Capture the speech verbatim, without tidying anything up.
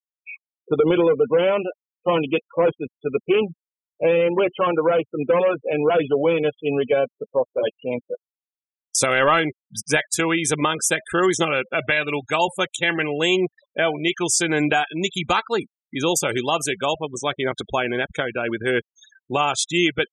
to the middle of the ground, trying to get closest to the pin. And we're trying to raise some dollars and raise awareness in regards to prostate cancer. So our own Zach Tui's amongst that crew. He's not a, a bad little golfer. Cameron Ling, Al Nicholson, and uh, Nikki Buckley. He's also, who loves her golf. I was lucky enough to play in an APCO day with her last year. But